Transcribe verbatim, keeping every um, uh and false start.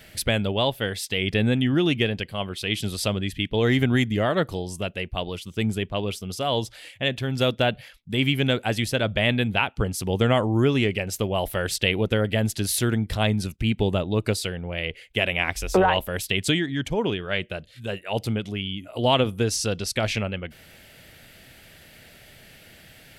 expand the welfare state. And then you really get into conversations with some of these people, or even read the articles that they publish, the things they publish themselves. And it turns out that they've even, as you said, abandoned that principle. They're not really against the welfare state. What they're against is certain kinds of people that look a certain way getting access to right. the welfare state. So you're you're totally right that that ultimately a lot of this uh, discussion on immigration